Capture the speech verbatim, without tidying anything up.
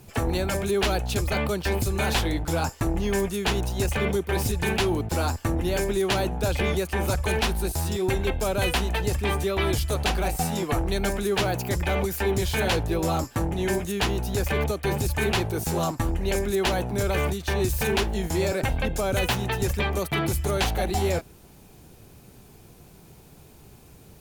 Мне наплевать, чем закончится наша игра. Не удивить, если мы просидим до утра. Мне плевать, даже если закончатся силы. Не поразить, если сделаешь что-то красиво. Мне наплевать, когда мысли мешают делам. Не удивить, если кто-то здесь примет ислам. Мне плевать на различия силы и веры. Не поразить, если просто ты строишь карьеру.